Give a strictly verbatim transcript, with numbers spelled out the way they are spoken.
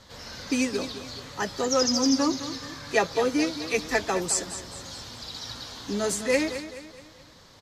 Pido a todo el mundo que apoye esta causa. Nos dé